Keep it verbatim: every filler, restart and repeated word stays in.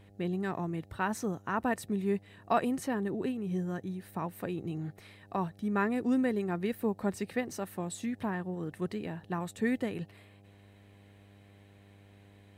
Meldinger om et presset arbejdsmiljø og interne uenigheder i fagforeningen. Og de mange udmeldinger vil få konsekvenser for sygeplejerådet, vurderer Laust Høgedal.